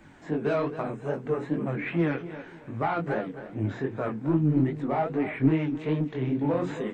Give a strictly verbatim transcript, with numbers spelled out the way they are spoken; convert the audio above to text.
Welt, dass im Mashiach Wade, und sie verbunden mit Wade, Schmähen, Kente, Hilosse,